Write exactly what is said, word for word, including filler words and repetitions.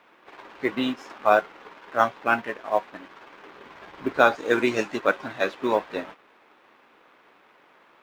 Kidneys are transplanted often because every healthy person has two of them.